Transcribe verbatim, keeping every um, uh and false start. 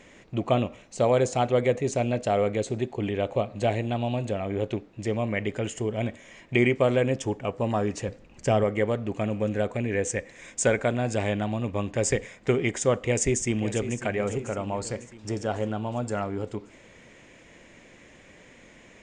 દુકાનો સવારે સાત વાગ્યાથી સાંજના ચાર વાગ્યા સુધી ખુલ્લી રાખવા જાહેરનામામાં જણાવ્યું હતું, જેમાં મેડિકલ સ્ટોર અને ડેરી પાર્લરને છૂટ આપવામાં આવી છે. ચાર વાગ્યા બાદ દુકાનો બંધ રાખવાની રહેશે. સરકારના જાહેરનામાનો ભંગ થશે તો એકસો અઠ્યાસી સી મુજબની કાર્યવાહી કરવામાં આવશે, જે જાહેરનામામાં જણાવ્યું હતું.